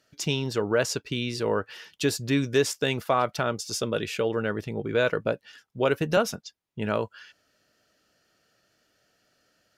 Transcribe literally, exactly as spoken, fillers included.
routines or recipes or just do this thing five times to somebody's shoulder and everything will be better. But what if it doesn't? You know,